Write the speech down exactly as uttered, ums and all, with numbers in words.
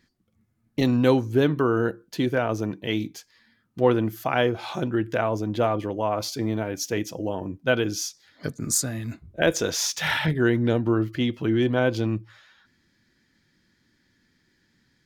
in November two thousand eight, more than five hundred thousand jobs were lost in the United States alone. That is... That's insane. That's a staggering number of people. You imagine